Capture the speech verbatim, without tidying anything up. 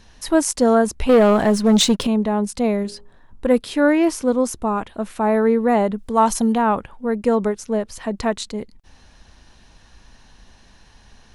This was still as pale as when she came downstairs, but a curious little spot of fiery red blossomed out where Gilbert's lips had touched it.